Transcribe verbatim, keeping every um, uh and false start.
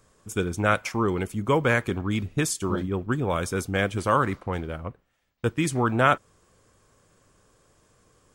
that is not true. And if you go back and read history, you'll realize, as Madge has already pointed out, that these were not